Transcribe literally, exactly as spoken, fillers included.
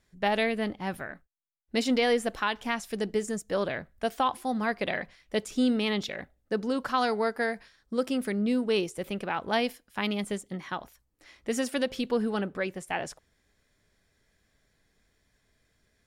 better than ever. Mission Daily is the podcast for the business builder, the thoughtful marketer, the team manager, the blue-collar worker looking for new ways to think about life, finances, and health. This is for the people who want to break the status quo.